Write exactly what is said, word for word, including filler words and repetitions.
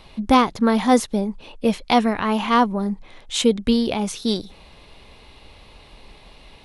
that my husband, if ever I have one, should be as he.